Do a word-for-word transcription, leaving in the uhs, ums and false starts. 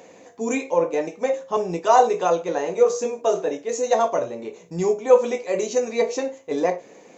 पूरी ऑर्गेनिक में हम निकाल निकाल के लाएंगे और सिंपल तरीके से यहां पढ़ लेंगे। Nucleophilic addition reaction, electron